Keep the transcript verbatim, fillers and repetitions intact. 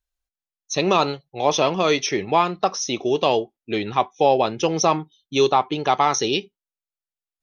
請問我想去荃灣德士古道聯合貨運中心，要搭邊架巴士？